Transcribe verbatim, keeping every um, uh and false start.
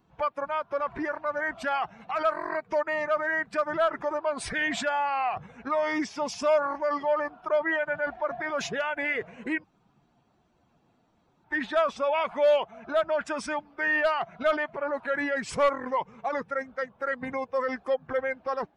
Patronato a la pierna derecha, a la ratonera derecha del arco de Mansilla. Lo hizo sordo, el gol entró bien en el partido Gianni. Y Tillazo abajo, la noche se hundía, la lepra lo quería y sordo a los treinta y tres minutos del complemento, a los